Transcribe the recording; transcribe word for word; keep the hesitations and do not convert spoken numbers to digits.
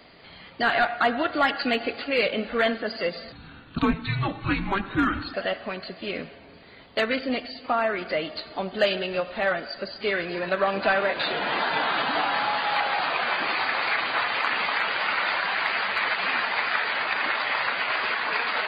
Now, I would like to make it clear in parenthesis that I do not blame my parents for their point of view. There is an expiry date on blaming your parents for steering you in the wrong direction.